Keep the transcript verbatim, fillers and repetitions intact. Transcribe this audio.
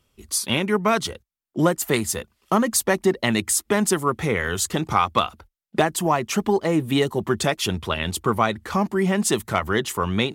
and your budget. Let's face it, unexpected and expensive repairs can pop up. That's why triple A vehicle protection plans provide comprehensive coverage for maintenance